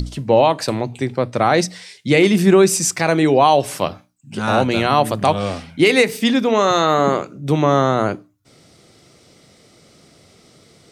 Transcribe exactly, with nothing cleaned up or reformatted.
kickbox há muito tempo atrás. E aí ele virou esses cara meio alfa, ah, homem tá. alfa e tal. Oh. E ele é filho de uma... De uma...